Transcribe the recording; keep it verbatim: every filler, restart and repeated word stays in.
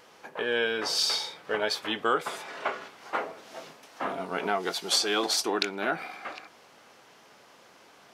is a very nice V-berth. Uh, right now I've got some sails stored in there.